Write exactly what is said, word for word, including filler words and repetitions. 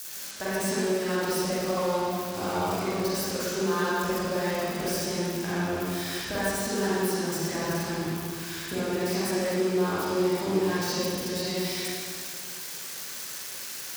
tak jsem měla prostě jako, uh, jako to trošku má takové jako prostě um, práce s tím emocemi zkrátka. Jo, nechat se nevnímá o tom jako unášet, protože